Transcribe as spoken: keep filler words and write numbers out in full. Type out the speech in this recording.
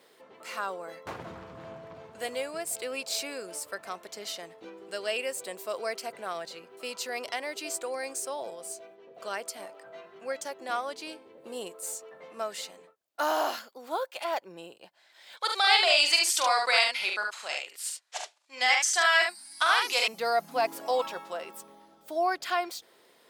Power. The newest elite shoes for competition. The latest in footwear technology, featuring energy-storing soles. GlideTech, where technology meets motion. Ugh, look at me. With my amazing store brand paper plates. Next time, I'm getting Duraplex Ultra Plates. Four times